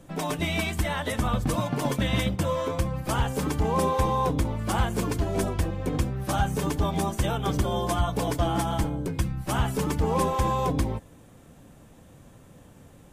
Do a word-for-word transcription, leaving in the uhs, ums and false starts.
Polícia leva os documentos. Faço como, faço como, faço como se eu não estou a roubar. Faço como.